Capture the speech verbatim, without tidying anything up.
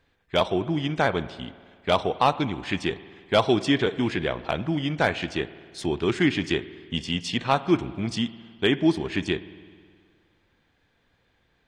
然后录音带问题，然后阿戈纽事件，然后接着又是两盘录音带事件、所得税事件以及其他各种攻击、雷博佐事件。